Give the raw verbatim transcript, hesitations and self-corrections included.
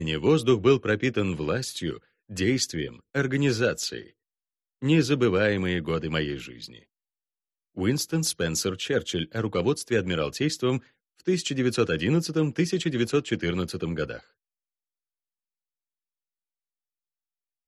Не воздух был пропитан властью, действием, организацией. Незабываемые годы моей жизни. Уинстон Спенсер Черчилль о руководстве Адмиралтейством в тысяча девятьсот одиннадцатом — тысяча девятьсот четырнадцатом годах.